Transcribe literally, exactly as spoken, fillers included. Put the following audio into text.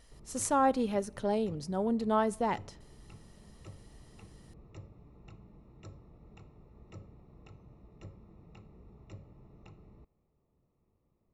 Society has claims, no one denies that.